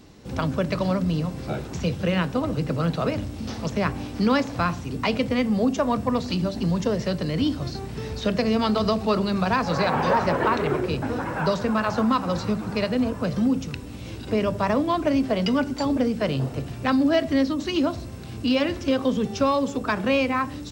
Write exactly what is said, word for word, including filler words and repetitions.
tan fuerte como los míos, se frena todo y te pones tú a ver. O sea, no es fácil. Hay que tener mucho amor por los hijos y mucho deseo de tener hijos. Suerte que Dios mandó dos por un embarazo. O sea, gracias, Padre, porque dos embarazos más para dos hijos que quiera tener, pues mucho. Pero para un hombre diferente, un artista hombre diferente. La mujer tiene sus hijos y él sigue con su show, su carrera,